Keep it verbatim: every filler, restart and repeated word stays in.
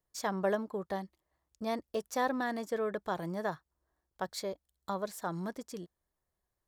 ശമ്പളം കൂട്ടാൻ ഞാൻ എച്ച്.ആർ. മാനേജരോട് പറഞ്ഞതാ, പക്ഷെ അവർ സമ്മതിച്ചില്ല.